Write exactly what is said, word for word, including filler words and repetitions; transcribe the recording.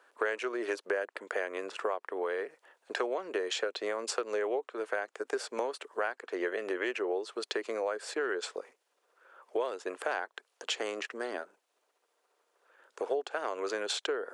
Gradually his bad companions dropped away, until one day Chatillon suddenly awoke to the fact that this most rackety of individuals was taking life seriously, was, in fact, a changed man. The whole town was in a stir.